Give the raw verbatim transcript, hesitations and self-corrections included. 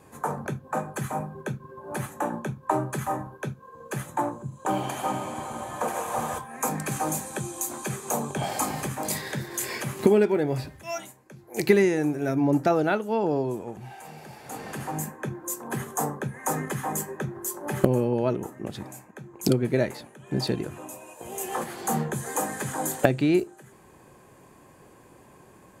¿Cómo le ponemos? ¿Qué le han montado en algo o, o algo? No sé. Lo que queráis, en serio. Aquí